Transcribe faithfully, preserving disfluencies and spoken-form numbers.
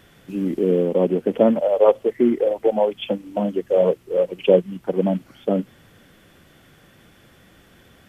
رادیۆکەتان ڕاستەکەی بۆ ماوەی چەند مانگێکە بەجاردنی پەرلەمانی کوردستان